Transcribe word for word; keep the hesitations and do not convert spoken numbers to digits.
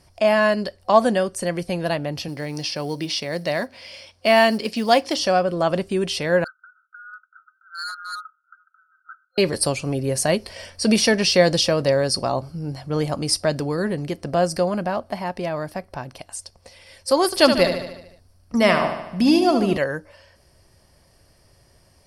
And all the notes and everything that I mentioned during the show will be shared there. And if you like the show, I would love it if you would share it on your favorite social media site. So be sure to share the show there as well. Really help me spread the word and get the buzz going about the Happy Hour Effect podcast. So let's jump in. Now, being a leader